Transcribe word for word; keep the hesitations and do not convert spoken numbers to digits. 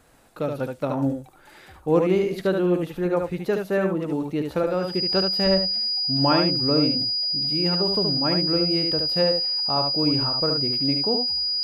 कर सकता हूँ। और ये इसका जो डिस्प्ले का फीचर्स है मुझे बहुत ही अच्छा लगा। उसकी टच है माइंड ब्लोइंग। जी हाँ दोस्तों, माइंड ब्लोइंग ये टच है आपको यहाँ पर देखने को